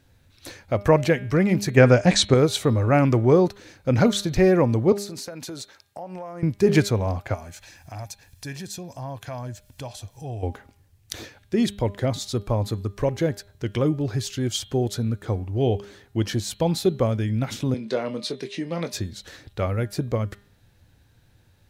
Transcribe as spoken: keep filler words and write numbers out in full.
A project bringing together experts from around the world and hosted here on the Wilson Centre's online digital archive at digital archive dot org. These podcasts are part of the project The Global History of Sport in the Cold War, which is sponsored by the National Endowment of the Humanities, directed by